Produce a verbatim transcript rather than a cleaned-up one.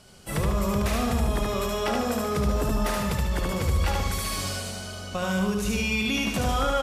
पाउँथिली त